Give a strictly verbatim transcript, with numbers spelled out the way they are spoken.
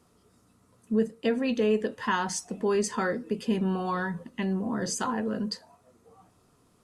With every day that passed the boy's heart became more and more silent.